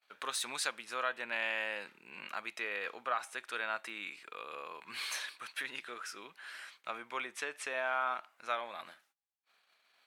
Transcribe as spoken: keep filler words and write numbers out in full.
proste musia byť zoradené, aby tie obrázce, ktoré na tých uh, podpivníkoch sú, aby boli cca zarovnané.